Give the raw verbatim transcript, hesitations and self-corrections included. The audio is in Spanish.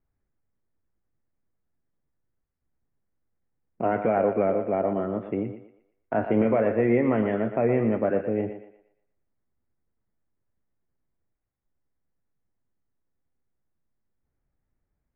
Ah, claro, claro, claro, mano, sí. Así me parece bien, mañana está bien, me parece bien.